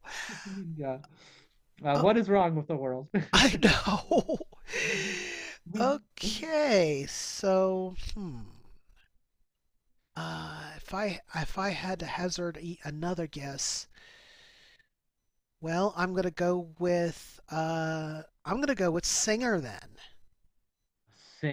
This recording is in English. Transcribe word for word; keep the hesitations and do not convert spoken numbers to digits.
Yeah. Uh, uh, what is wrong with the world? I know. Okay, so hmm. Uh, if I if I had to hazard another guess, well, I'm gonna go with uh, I'm gonna go with singer then.